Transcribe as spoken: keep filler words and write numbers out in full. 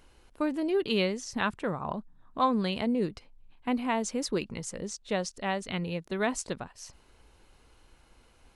For the newt is, after all, only a newt, and has his weaknesses just as any of the rest of us.